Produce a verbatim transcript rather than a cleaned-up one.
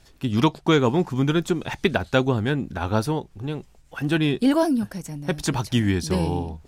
유럽 국가에 가보면 그분들은 좀 햇빛 낮다고 하면 나가서 그냥 완전히 일광욕하잖아요. 햇빛을 그렇죠. 받기 위해서. 네.